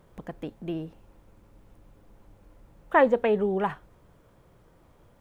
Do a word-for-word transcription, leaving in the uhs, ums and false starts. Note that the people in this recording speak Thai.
ปกติดีใครจะไปรู้ล่ะ